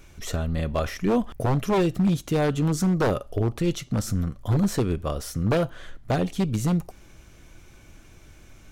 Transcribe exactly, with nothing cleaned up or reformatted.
yükselmeye başlıyor. Kontrol etme ihtiyacımızın da ortaya çıkmasının ana sebebi aslında belki bizim